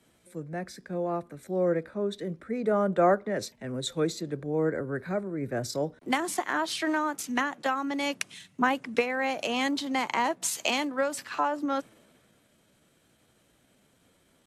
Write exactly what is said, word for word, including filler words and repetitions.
of Mexico off the Florida coast in pre-dawn darkness and was hoisted aboard a recovery vessel. NASA astronauts Matt Dominic, Mike Barrett, and Jeanette Epps, and Roscosmos